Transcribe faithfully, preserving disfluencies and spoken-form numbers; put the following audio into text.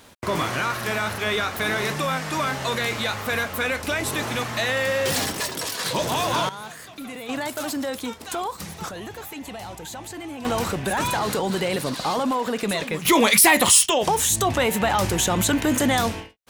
Kom maar, achter, achter, ja, verder, ja, door, door. Oké, okay, ja, verder, verder, klein stukje nog. En... Ho, ho, ho. Ach, iedereen rijdt wel eens een deukje, toch? Gelukkig vind je bij Auto Samson in Hengelo gebruikte auto-onderdelen van alle mogelijke merken. Jongen, ik zei toch stop? Of stop even bij autosamson punt n l.